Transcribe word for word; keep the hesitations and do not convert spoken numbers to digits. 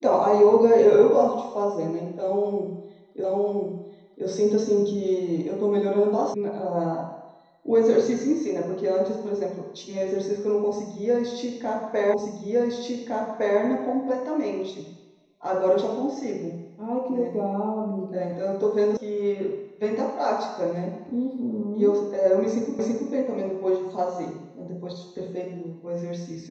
Então, a yoga eu, eu gosto de fazer, né? Então, eu sinto assim que eu tô melhorando bastante a- o exercício em si, né? Porque antes, por exemplo, tinha exercício que eu não conseguia esticar a perna, conseguia esticar a perna completamente. Agora eu já consigo, Ai, que né? legal, amiga. É, então eu tô vendo que vem da prática, né? E eu, Uhum. é, eu me sinto, me sinto bem também depois de fazer, né? Depois de ter feito o exercício.